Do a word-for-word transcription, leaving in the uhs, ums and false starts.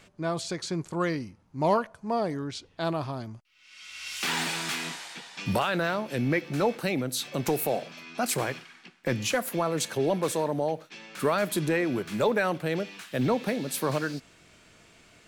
now six and three. Mark Myers, Anaheim. Buy now and make no payments until fall. That's right. At Jeff Weiler's Columbus Auto Mall, drive today with no down payment and no payments for one hundred.